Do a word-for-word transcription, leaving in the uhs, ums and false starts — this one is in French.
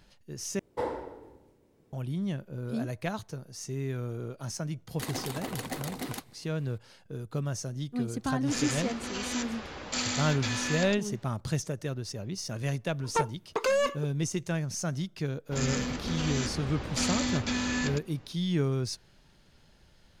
c'est en ligne, euh, oui. à la carte. C'est euh, un syndic professionnel hein, qui fonctionne euh, comme un syndic oui, c'est traditionnel. Pas un logiciel, c'est, c'est pas un logiciel, oui. c'est pas un prestataire de service, c'est un véritable syndic. Euh, mais c'est un syndic euh, qui euh, se veut plus simple euh, et qui... Euh,